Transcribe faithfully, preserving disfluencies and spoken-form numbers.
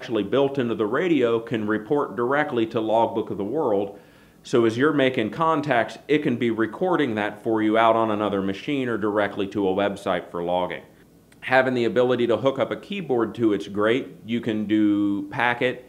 actually built into the radio can report directly to Logbook of the World. So as you're making contacts, it can be recording that for you out on another machine or directly to a website for logging. Having the ability to hook up a keyboard to it's great. You can do packet,